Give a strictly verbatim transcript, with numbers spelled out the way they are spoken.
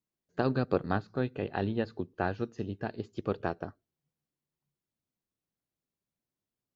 Taŭga por maskoj kaj alia skulptaĵo celita esti portata.